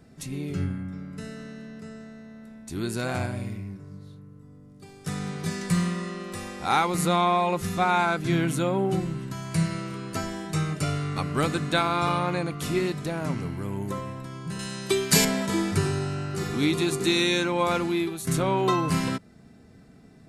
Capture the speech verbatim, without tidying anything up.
tear to his eyes. I was all of five years old, my brother Don and a kid down the road. We just did what we was told.